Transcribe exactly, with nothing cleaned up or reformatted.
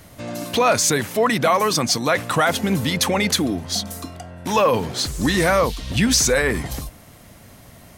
Plus, save forty dollars on select Craftsman V twenty tools. Lowe's, we help, you save.